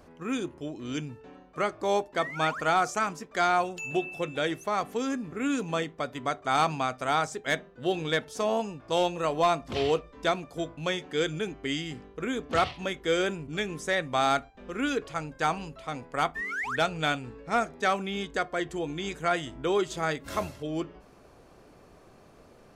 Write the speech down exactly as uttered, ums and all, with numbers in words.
หรือผู้อื่นประกอบกับมาตราสามสิบเก้าบุคคลใดฝ่าฝืนหรือไม่ปฏิบัติตามมาตราสิบเอ็ดวงเล็บสองต้องระวางโทษจำคุกไม่เกินหนึ่งปีหรือปรับไม่เกินหนึ่งแสนบาทหรือทั้งจำทั้งปรับดังนั้นหากเจ้าหนี้จะไปทวงหนี้ใครโดยใช้คำพูด